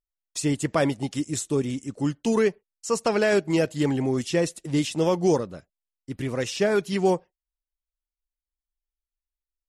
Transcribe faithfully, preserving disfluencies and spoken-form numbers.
Все эти памятники истории и культуры составляют неотъемлемую часть вечного города и превращают его